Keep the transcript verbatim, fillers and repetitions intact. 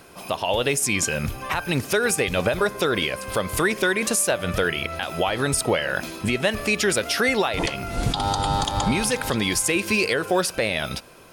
The holiday season, happening Thursday, November thirtieth from three thirty to seven thirty at Wyvern Square. The event features a tree lighting, music from the USAFE Air Force Band,